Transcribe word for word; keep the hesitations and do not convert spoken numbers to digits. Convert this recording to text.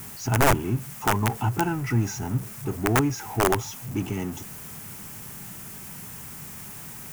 Suddenly, for no apparent reason, the boy's horse began to